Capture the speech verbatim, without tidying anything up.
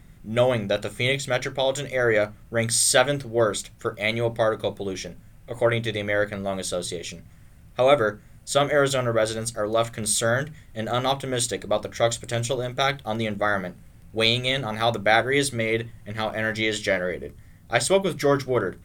knowing that the Phoenix metropolitan area ranks seventh worst for annual particle pollution, according to the American Lung Association. However, some Arizona residents are left concerned and unoptimistic about the truck's potential impact on the environment, weighing in on how the battery is made and how energy is generated. I spoke with George Woodard,